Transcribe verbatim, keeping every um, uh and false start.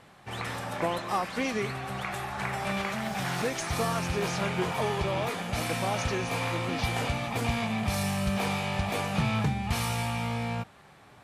From Afridi, sixth fastest hundred overall and the fastest in Asia.